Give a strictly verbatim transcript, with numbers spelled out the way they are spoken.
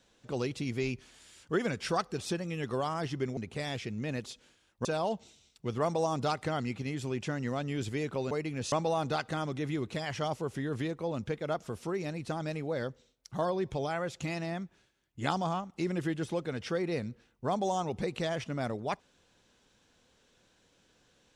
A T V, or even a truck that's sitting in your garage you've been wanting to cash in minutes. Sell with RumbleOn dot com. You can easily turn your unused vehicle and waiting to RumbleOn dot com will give you a cash offer for your vehicle and pick it up for free anytime, anywhere. Harley, Polaris, Can-Am, Yamaha, even if you're just looking to trade in, RumbleOn will pay cash no matter what.